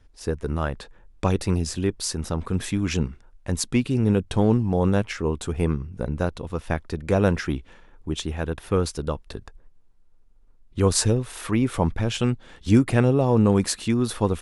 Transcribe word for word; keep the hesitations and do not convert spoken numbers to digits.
said the knight, biting his lips in some confusion, and speaking in a tone more natural to him than that of affected gallantry which he had at first adopted. "Yourself free from passion, you can allow no excuse for the